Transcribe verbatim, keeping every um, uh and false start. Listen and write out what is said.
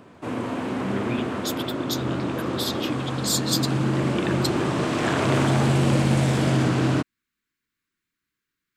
Marine hospitals hardly constituted a system in the antebellum period.